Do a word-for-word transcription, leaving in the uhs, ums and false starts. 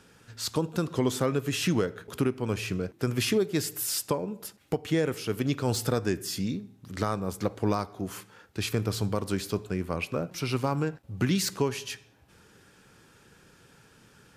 Skąd ten kolosalny wysiłek, który ponosimy? Ten wysiłek jest stąd, po pierwsze, wynika on z tradycji. Dla nas, dla Polaków te święta są bardzo istotne i ważne. Przeżywamy bliskość